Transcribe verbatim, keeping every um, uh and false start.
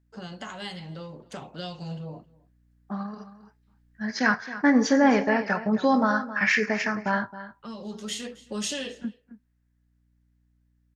可能大半年都找不到工作。哦，那这样，那你现在也在找工作吗？还是在上班？哦，我不是，我是